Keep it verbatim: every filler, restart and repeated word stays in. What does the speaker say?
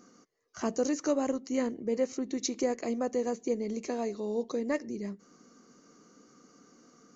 Jatorrizko barrutian bere fruitu txikiak hainbat hegaztien elikagai gogokoenak dira.